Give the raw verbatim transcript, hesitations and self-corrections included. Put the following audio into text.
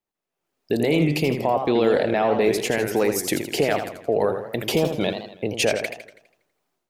The name became popular and nowadays translates to camp or encampment in Czech.